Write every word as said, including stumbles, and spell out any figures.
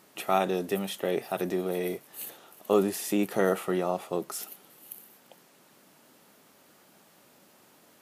try to demonstrate how to do a O D C curve for y'all folks.